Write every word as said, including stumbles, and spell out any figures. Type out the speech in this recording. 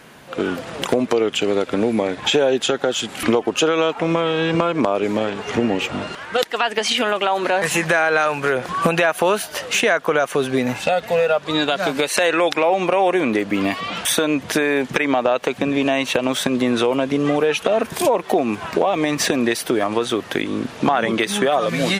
Că cumpără ceva, dacă nu mai... Și aici, ca și locul celălalt, mai, e mai mare, mai frumos. Mai. Văd că v-ați găsit și un loc la umbră. Găsit, da, la umbră. Unde a fost, și acolo a fost bine. Și acolo era bine, dacă da. Găseai loc la umbră, oriunde e bine. Sunt prima dată când vin aici, nu sunt din zonă, din Mureș, dar oricum, oameni sunt destui, am văzut. E mare înghesuială, mult.